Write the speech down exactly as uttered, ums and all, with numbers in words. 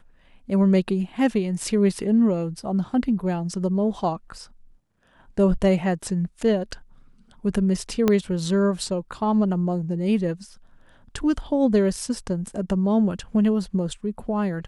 and were making heavy and serious inroads on the hunting grounds of the Mohawks. Though they had seen fit, with the mysterious reserve so common among the natives, to withhold their assistance at the moment when it was most required.